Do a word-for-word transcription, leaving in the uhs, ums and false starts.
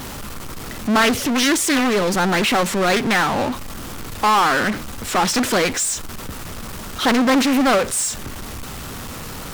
My three cereals on my shelf right now are Frosted Flakes, Honey Bunches of Oats,